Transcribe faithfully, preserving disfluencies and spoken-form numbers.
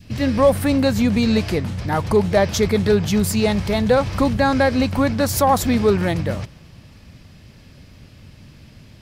Eating bro fingers you be licking. Now cook that chicken till juicy and tender. Cook down that liquid, the sauce we will render.